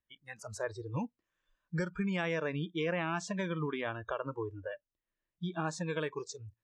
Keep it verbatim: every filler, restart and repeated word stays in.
ഞാൻ സംസാരിച്ചിരുന്നു. ഗർഭിണിയായ റനി ഏറെ ആശങ്കകളിലൂടെയാണ് കടന്നുപോയിരുന്നത്. ഈ ആശങ്കകളെക്കുറിച്ചും